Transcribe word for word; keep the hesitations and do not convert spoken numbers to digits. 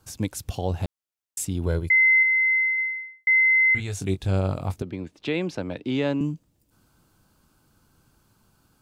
Let's mix Paul head, see where we. Three years later, after being with James, I met Ian.